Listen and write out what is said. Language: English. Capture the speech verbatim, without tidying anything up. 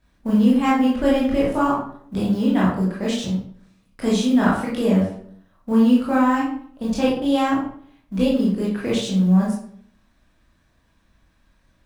When you have me put in pitfall, then you not good Christian, 'cause you not forgive. When you cry and take me out, then you good Christian ones.